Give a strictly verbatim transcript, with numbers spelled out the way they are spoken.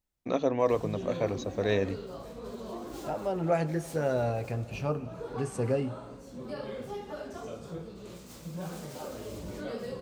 من اخر مره كنا في اخر سفريه دي. يا عم انا الواحد لسه كان في شرم، لسه جاي.